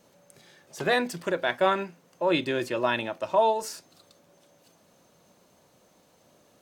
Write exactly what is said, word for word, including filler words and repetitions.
So then to put it back on, all you do is you're lining up the holes.